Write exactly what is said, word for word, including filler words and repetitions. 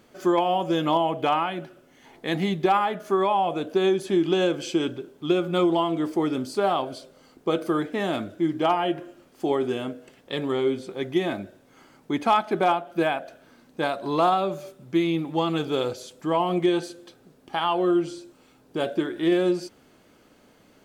For all, then all died. And he died for all, that those who live should live no longer for themselves, but for him who died for them and rose again. We talked about that, that love being one of the strongest powers that there is.